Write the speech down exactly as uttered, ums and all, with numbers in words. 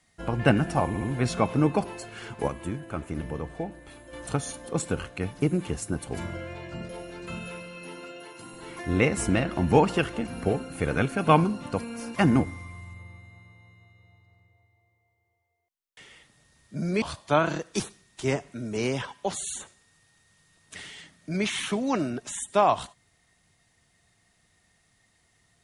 For denne talen vil skape noe godt, og at du kan finne både håp, trøst og styrke i den kristne tro. Les mer om vår kirke på philadelphia drammen punktum no. Vi starter ikke med oss. Misjon starter